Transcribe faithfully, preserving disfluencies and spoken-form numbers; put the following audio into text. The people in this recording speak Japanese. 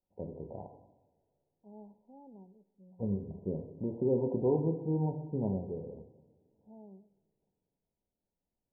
たりとか。ああ、そうなんですね。そうなんですよ。で、すごい僕動物も好きなので、はい。